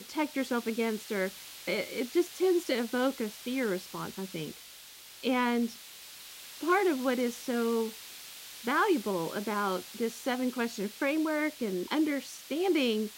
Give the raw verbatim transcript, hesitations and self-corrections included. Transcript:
protect yourself against, or it, it just tends to evoke a fear response, I think. And part of what is so valuable about this seven question framework and understanding